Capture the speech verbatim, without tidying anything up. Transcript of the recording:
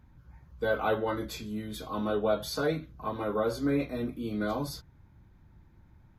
that I wanted to use on my website, on my resume, and emails.